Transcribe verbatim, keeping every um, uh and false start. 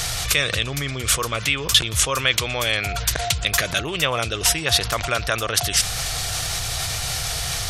que en un mismo informativo se informe cómo en, en Cataluña o en Andalucía se están planteando restricciones